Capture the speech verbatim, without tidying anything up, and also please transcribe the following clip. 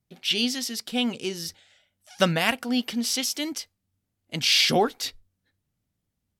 if Jesus is king is thematically consistent and short,